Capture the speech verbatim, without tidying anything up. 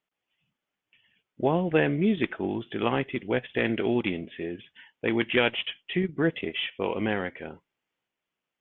While their musicals delighted West End audiences, they were judged "too British" for America.